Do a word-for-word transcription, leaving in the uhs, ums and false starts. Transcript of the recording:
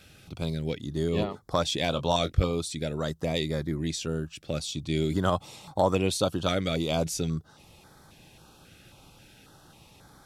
depending on what you do. Yeah. Plus you add a blog post, you got to write that, you got to do research. Plus you do, you know, all the other stuff you're talking about. You add some